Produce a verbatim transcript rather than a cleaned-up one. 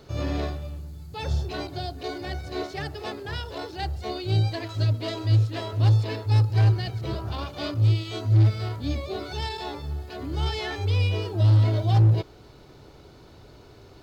Poszłam do dumecku, siadłam na łożecku i tak sobie myślę o swym kochanecku, a on idzie i puka, moja miła.